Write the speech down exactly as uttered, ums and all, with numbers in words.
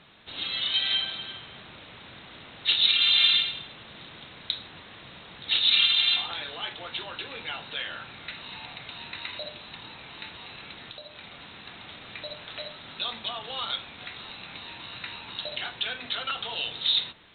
Number one, Captain Knuckles.